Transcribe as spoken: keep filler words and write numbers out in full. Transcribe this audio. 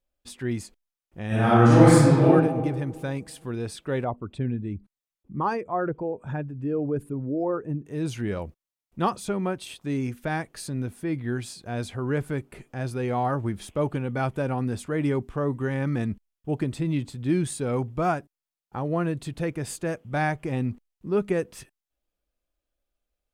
Ministries. And I rejoice in the Lord and give Him thanks for this great opportunity. My article had to deal with the war in Israel. Not so much the facts and the figures, as horrific as they are. We've spoken about that on this radio program and will continue to do so, but I wanted to take a step back and look at